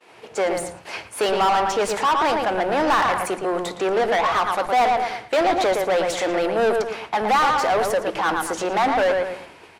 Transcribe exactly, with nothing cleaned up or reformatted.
victims. Seeing volunteers traveling from Manila and Cebu to deliver help for them, villagers were extremely moved and vowed to also become Tzu Chi members.